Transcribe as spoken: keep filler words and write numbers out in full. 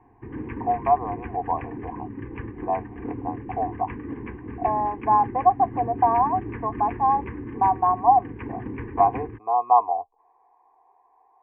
کنبه به معنی مبارزه هست، لذیذتاً کنبه. و بلا فاصله بعد صحبت از ممما میشه. بله ممما.